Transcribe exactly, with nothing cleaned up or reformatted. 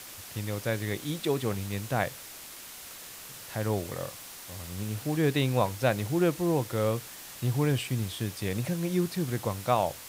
停留在这个一九九零年代，太落伍了。哦、你, 你忽略电影网站，你忽略部落格，你忽略虚拟世界，你看看 YouTube 的广告，